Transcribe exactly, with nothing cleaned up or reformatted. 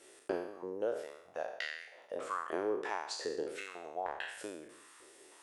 nothing that, and for an hour past had been feeling a lot of food.